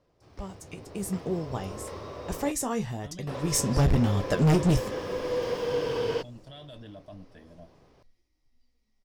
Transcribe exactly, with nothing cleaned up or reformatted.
But it isn't always. A phrase I heard in a recent webinar that made me th- Contrada della Pantera.